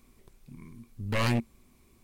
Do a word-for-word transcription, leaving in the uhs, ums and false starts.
ben